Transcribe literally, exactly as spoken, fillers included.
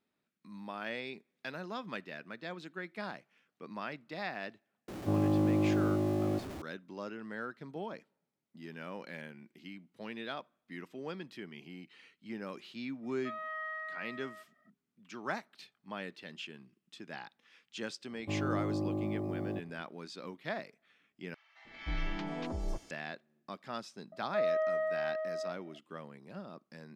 my, and I love my dad. My dad was a great guy, but my dad wanted to make sure I was a red-blooded American boy, you know, and he pointed out beautiful women to me. He, you know, he would kind of direct my attention to that just to make sure I was looking at women and that was okay. You know, that a constant diet of that as I was growing up. And